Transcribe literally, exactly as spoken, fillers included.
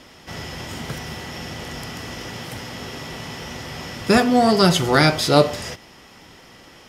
That more or less wraps up